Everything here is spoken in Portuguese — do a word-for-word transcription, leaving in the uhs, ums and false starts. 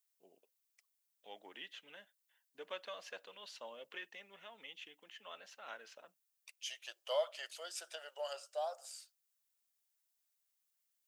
o, o algoritmo, né? Deu pra ter uma certa noção. Eu pretendo realmente continuar nessa área, sabe? TikTok, foi? Você teve bons resultados?